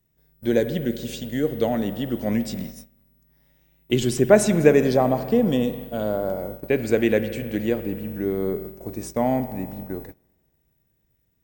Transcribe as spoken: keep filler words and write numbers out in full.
de la Bible qui figurent dans les Bibles qu'on utilise. Et je ne sais pas si vous avez déjà remarqué, mais euh, peut-être vous avez l'habitude de lire des Bibles protestantes, des Bibles catholiques.